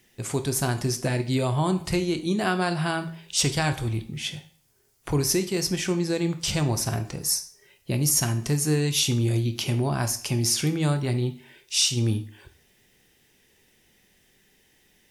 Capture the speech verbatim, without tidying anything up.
فتوسنتز در گیاهان طی این عمل هم شکر تولید میشه. پروسه‌ای که اسمش رو میذاریم کموسنتز، یعنی سنتز شیمیایی. کمو از کمیستری میاد، یعنی شیمی.